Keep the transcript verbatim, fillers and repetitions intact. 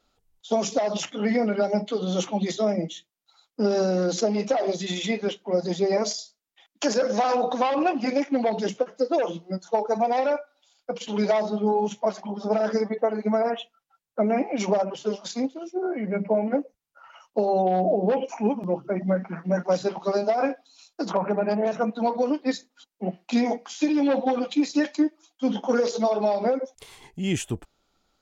São Estados que reúnem realmente todas as condições uh, sanitárias exigidas pela D G S. Quer dizer, vale o que vale na medida em que não vão ter espectadores. De qualquer maneira, a possibilidade do Sporting Clube de Braga e da Vitória de Guimarães também jogar nos seus recintos, eventualmente, ou, ou outros clubes, não sei como é, que, como é que vai ser o calendário. De qualquer maneira, é realmente uma boa notícia. O que, o que seria uma boa notícia é que tudo corresse normalmente. E isto